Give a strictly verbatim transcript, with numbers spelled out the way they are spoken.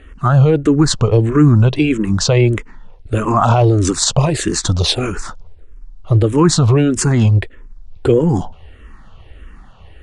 I heard the whisper of Rune at evening saying, "There are islands of spices to the south," and the voice of Rune saying, "Go."